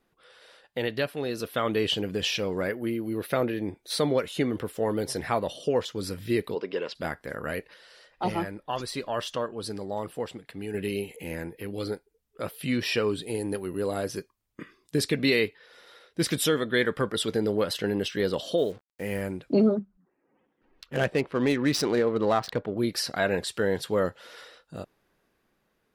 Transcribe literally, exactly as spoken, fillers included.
And it definitely is a foundation of this show, right? We we were founded in somewhat human performance and how the horse was a vehicle to get us back there, right? Uh-huh. And obviously our start was in the law enforcement community, and it wasn't a few shows in that we realized that this could be a, this could serve a greater purpose within the Western industry as a whole. And, mm-hmm. and I think for me recently, over the last couple of weeks, I had an experience where uh,